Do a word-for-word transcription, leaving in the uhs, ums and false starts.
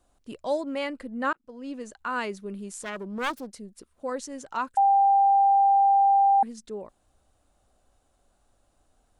The old man could not believe his eyes when he saw the multitudes of horses, oxen, his door.